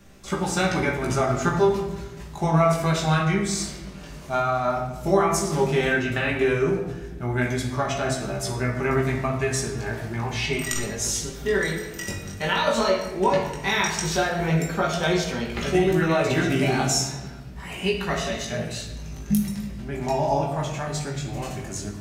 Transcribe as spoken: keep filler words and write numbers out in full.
Triple sec, we got the Luxardo Triplo, quarter ounce fresh lime juice, uh, four ounces of OK Energy Mango, and we're going to do some crushed ice with that. So we're going to put everything but this in there because we don't shake this. The theory. And I was like, what ass decided to make a crushed ice drink? I think you realized you're the ass. I hate crushed ice drinks. You make them all, all the crushed ice drinks you want because they're